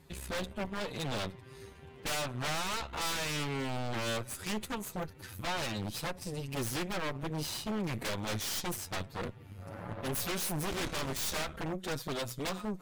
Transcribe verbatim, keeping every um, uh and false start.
Ich vielleicht noch mal erinnern. Da war ein äh, Friedhof mit Quallen. Ich hatte die gesehen, aber bin nicht hingegangen, weil ich Schiss hatte. Inzwischen sind wir, glaube ich, stark genug, dass wir das machen